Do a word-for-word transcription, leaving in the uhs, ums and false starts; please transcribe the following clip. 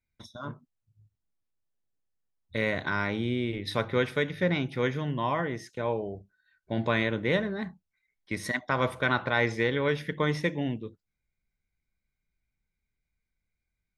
Sabe? É, aí, só que hoje foi diferente. Hoje o Norris, que é o companheiro dele, né? Que sempre tava ficando atrás dele, hoje ficou em segundo.